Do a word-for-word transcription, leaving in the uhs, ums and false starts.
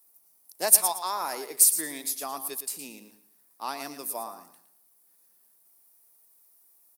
That's how I experienced John fifteen. I am the vine.